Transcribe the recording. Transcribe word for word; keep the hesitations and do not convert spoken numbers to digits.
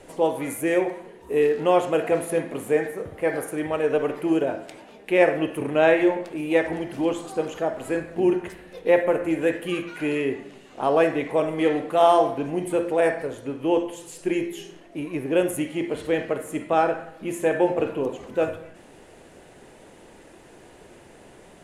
Futebol de Viseu, nós marcamos sempre presente, quer na cerimónia de abertura, quer no torneio, e é com muito gosto que estamos cá presente, porque é a partir daqui que, além da economia local, de muitos atletas de, de outros distritos e, e de grandes equipas que vêm participar, isso é bom para todos. Portanto,